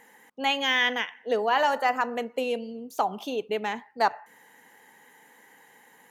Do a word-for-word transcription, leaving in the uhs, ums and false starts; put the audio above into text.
ในงานอะหรือว่าเราจะทำเป็นธีมสองขีดดีไหมแบบ